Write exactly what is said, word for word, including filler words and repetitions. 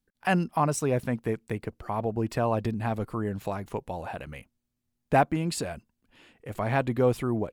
And honestly, I think that they could probably tell I didn't have a career in flag football ahead of me. That being said, if I had to go through what